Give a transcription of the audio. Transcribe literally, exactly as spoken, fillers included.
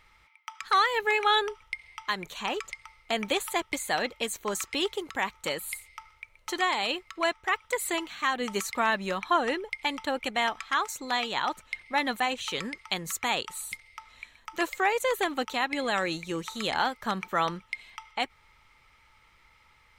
Hi everyone, I'm Kate and this episode is for speaking practice. Today, we're practicing how to describe your home and talk about house layout, renovation and space. The phrases and vocabulary you'll hear come from